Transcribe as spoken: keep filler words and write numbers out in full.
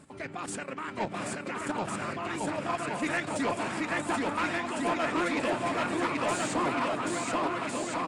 ¿Qué pasa, hermano? Todo el silencio, silencio, todo el ruido, todo el ruido, solo, solo, solo.